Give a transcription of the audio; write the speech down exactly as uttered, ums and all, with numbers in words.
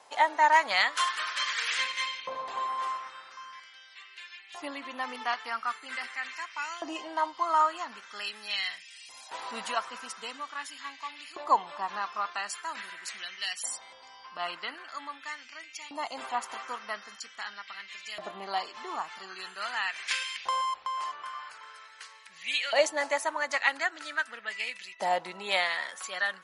Di antaranya, Filipina minta Tiongkok pindahkan kapal di enam pulau yang diklaimnya. Tujuh aktivis demokrasi Hong Kong dihukum karena protes tahun dua ribu sembilan belas. Biden umumkan rencana infrastruktur dan penciptaan lapangan kerja bernilai dua triliun dolar. V O A senantiasa mengajak Anda menyimak berbagai berita dunia. Siaran